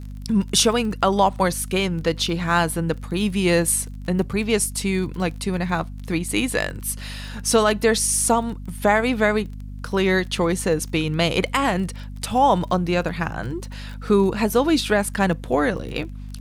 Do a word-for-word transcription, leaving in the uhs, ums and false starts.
showing a lot more skin that she has in the previous in the previous two like two and a half three seasons. So like there's some very very clear choices being made. And Tom, on the other hand, who has always dressed kind of poorly,